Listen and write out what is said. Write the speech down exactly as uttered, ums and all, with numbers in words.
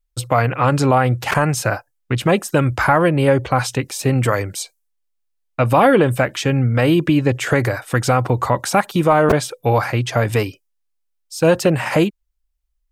caused by an underlying cancer, which makes them paraneoplastic syndromes. A viral infection may be the trigger, for example Coxsackie virus or H I V. Certain H